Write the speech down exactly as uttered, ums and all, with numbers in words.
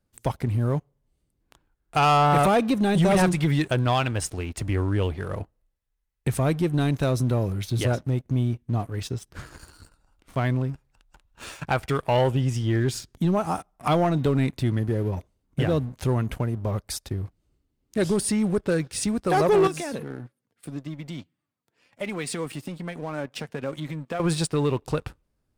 fucking hero? Uh, if I give nine thousand, you would have to give it anonymously to be a real hero. If I give nine thousand dollars, does yes. that make me not racist? Finally, after all these years, you know what? I, I want to donate too. Maybe I will. Maybe yeah. I'll throw in twenty bucks too. Yeah, go see what the see what the yeah, level is for, for the D V D. Anyway, so if you think you might want to check that out, you can. That was just a little clip